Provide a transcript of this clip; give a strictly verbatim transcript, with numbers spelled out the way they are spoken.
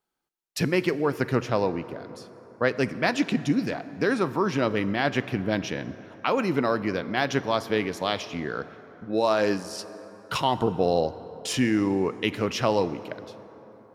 to make it worth the Coachella weekend, right? Like Magic could do that. There's a version of a Magic convention. I would even argue that Magic Las Vegas last year was comparable to a Coachella weekend.